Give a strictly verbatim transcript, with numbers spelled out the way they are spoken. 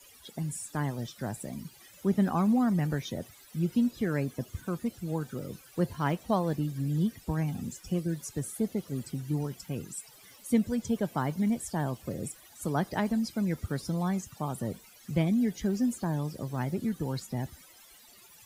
and stylish dressing. With an Armoire membership, you can curate the perfect wardrobe with high-quality, unique brands tailored specifically to your taste. Simply take a five-minute style quiz, select items from your personalized closet, then your chosen styles arrive at your doorstep